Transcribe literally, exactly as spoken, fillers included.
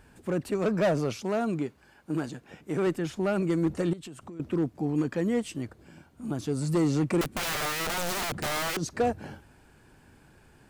в противогаза шланги, значит, и в эти шланги металлическую трубку в наконечник, значит, здесь закрепляется резка.